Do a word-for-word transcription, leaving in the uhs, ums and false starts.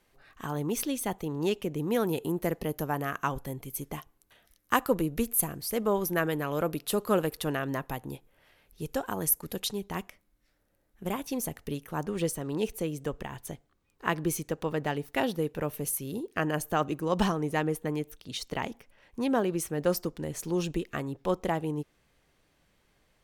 Ale myslí sa tým niekedy mylne interpretovaná autenticita. Akoby byť sám sebou znamenalo robiť čokoľvek, čo nám napadne. Je to ale skutočne tak? Vrátim sa k príkladu, že sa mi nechce ísť do práce. Ak by si to povedali v každej profesii a nastal by globálny zamestnanecký štrajk, nemali by sme dostupné služby ani potraviny.